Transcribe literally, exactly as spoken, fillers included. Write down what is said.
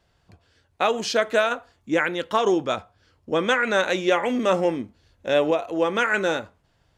أوشك يعني قرب، ومعنى أن يعمهم ومعنى